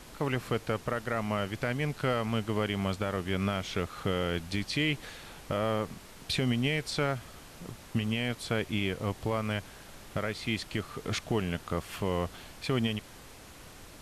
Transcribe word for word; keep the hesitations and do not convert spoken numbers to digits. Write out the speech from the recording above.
Ковалев, это программа «Витаминка». Мы говорим о здоровье наших детей. Все меняется, меняются и планы российских школьников. Сегодня они